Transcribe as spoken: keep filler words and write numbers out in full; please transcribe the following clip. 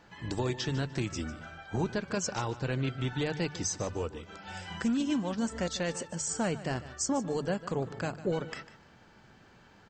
Двойчы на тыдзень. Гутарка з аўтарамі бібліятэкі «Свабоды». Кнігі можна скачаць з сайта свабода кропка орг.